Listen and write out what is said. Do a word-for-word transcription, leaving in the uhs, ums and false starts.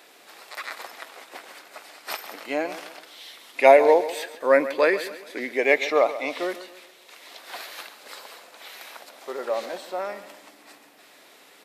Again, guy ropes are in place, so you get extra anchorage. Put it on this side.